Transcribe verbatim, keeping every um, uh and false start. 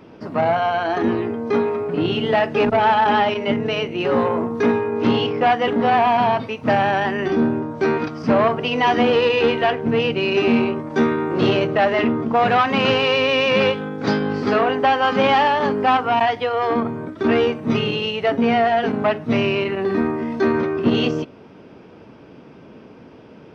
Y la que va en el medio, hija del capitán, sobrina del alférez, nieta del coronel, soldado de a caballo, retírate al cuartel. Y si